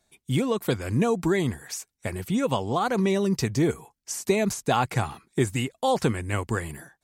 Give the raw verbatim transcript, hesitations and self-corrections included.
You look for the no-brainers. And if you have a lot of mailing to do, Stamps dot com is the ultimate no-brainer.